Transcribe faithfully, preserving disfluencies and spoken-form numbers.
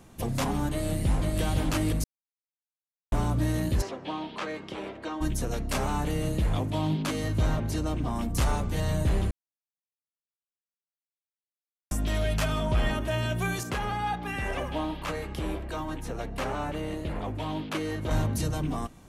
I want it, gotta make promise. I won't quit, keep going till I got it. I won't give up till I'm on top, yeah. There ain't no way I'm never stopping. I won't quit, keep going till I got it. I won't give up till I'm on